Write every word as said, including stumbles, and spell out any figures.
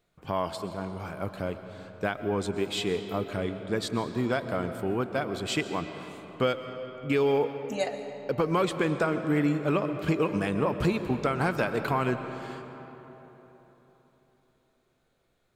past and going, right, okay, that was a bit shit. Okay, let's not do that going forward. That was a shit one. But you're... Yeah. But most men don't really... A lot of people, a lot of men, a lot of people don't have that. They kind of...